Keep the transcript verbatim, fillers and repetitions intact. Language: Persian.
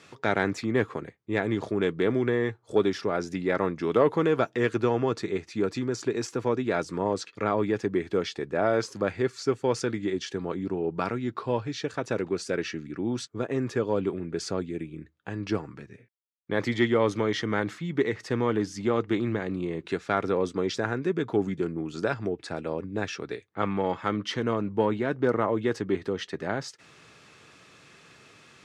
قرنطینه کنه، یعنی خونه بمونه، خودش رو از دیگران جدا کنه و اقدامات احتیاطی مثل استفاده از ماسک، رعایت بهداشت دست و حفظ فاصله اجتماعی رو برای کاهش خطر گسترش ویروس و انتقال اون به سایرین انجام بده. نتیجه آزمایش منفی به احتمال زیاد به این معنیه که فرد آزمایش دهنده به کووید نوزده مبتلا نشده، اما همچنان باید به رعایت بهداشت دست